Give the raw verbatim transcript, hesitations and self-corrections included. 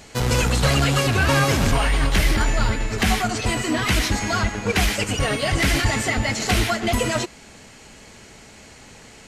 We make sexy down, yeah? Never not accept that you're somewhat naked now.